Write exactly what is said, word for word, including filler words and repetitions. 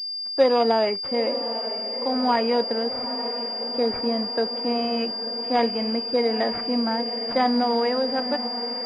pero a la vez chévere. Como hay otros que siento que, que alguien me quiere lastimar, ya no veo esa persona